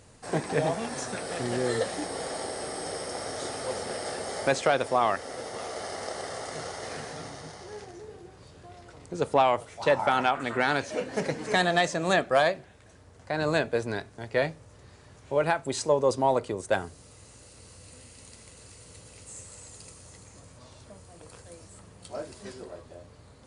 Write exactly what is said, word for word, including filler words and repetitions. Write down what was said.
Yeah. Let's try the flower. This is a flower Ted found out in the ground. It's, it's kind of nice and limp, right? Kind of limp, isn't it? Okay. Well, what happens if we slow those molecules down? Why does it feel like that?